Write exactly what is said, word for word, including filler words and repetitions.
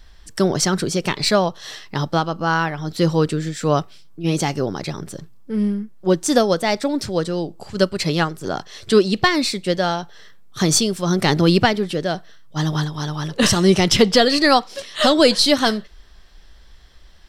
跟我相处一些感受，然后巴拉巴拉，然后最后就是说你愿意嫁给我吗这样子。嗯，我记得我在中途我就哭得不成样子了，就一半是觉得很幸福很感动，一半就是觉得完了完了完了完了，不想那预感成真了，是那种很委屈很